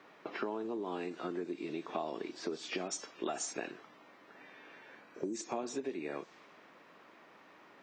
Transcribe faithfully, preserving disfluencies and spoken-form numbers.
drawing a line under the inequality, so it's just less than. Please pause the video